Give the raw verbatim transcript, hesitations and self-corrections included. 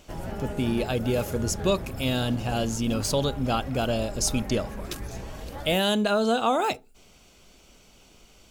with the idea for this book and has, you know, sold it and got, got a, a sweet deal for it. And I was like, all right.